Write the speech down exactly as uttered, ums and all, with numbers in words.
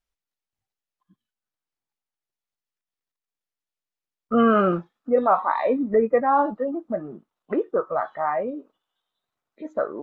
Ừm, nhưng mà phải đi cái đó thứ nhất mình biết được là cái cái sự